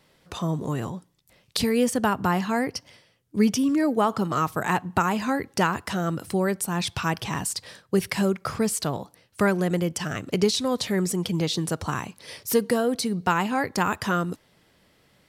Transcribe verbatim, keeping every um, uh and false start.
palm oil. Curious about ByHeart? Redeem your welcome offer at byheart.com forward slash podcast with code CRYSTAL for a limited time. Additional terms and conditions apply. So go to byheart dot com.